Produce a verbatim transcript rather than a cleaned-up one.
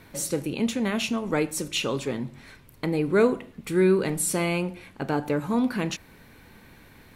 of the international rights of children, and they wrote, drew, and sang about their home country